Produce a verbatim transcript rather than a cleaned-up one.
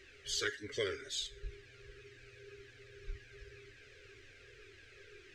second class.